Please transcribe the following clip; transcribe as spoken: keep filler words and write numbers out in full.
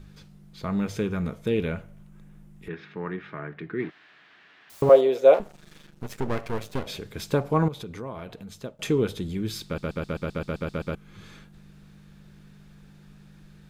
So I'm going to say then that theta is forty-five degrees. How do I use that? Let's go back to our steps here, because step one was to draw it, and step two was to use special.